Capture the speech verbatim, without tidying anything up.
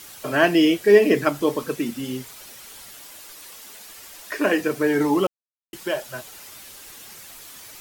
หน้านี้ก็ยังเห็นทำตัวปกติดีใครจะไปรู้ล่ะแบบนั้น